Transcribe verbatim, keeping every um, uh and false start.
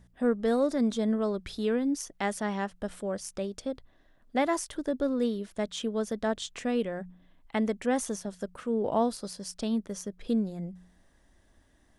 Her build and general appearance, as I have before stated, led us to the belief that she was a Dutch trader, and the dresses of the crew also sustained this opinion.